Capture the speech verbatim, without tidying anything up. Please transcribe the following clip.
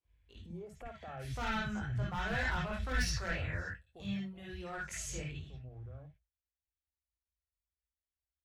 from the mother of a first grader in New York City.